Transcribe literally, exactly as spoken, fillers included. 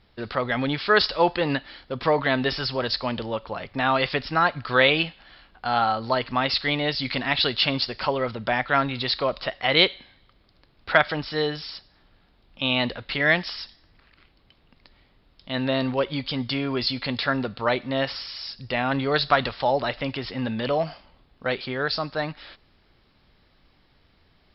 the program. When you first open the program, this is what it's going to look like. Now, if it's not gray uh, like my screen is, you can actually change the color of the background. You just go up to Edit, Preferences, and Appearance. And then what you can do is you can turn the brightness down. Yours by default, I think, is in the middle, right here or something.